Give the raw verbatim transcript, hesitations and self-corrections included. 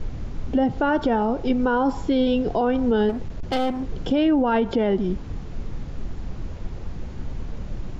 Blephagel Emulsing Ointment and K Y Jelly.